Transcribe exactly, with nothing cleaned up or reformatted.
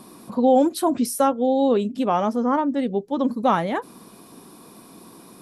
그거 엄청 비싸고 인기 많아서 사람들이 못 보던 그거 아니야?